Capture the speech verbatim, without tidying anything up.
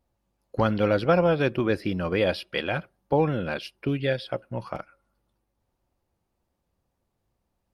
Cuando las barbas de tu vecino veas pelar, pon las tuyas a remojar.